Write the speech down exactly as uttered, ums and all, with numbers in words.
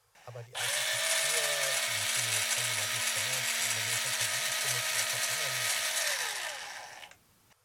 Aber die Architektur, die von der Distanz, in der Nähe von Familien, von anderen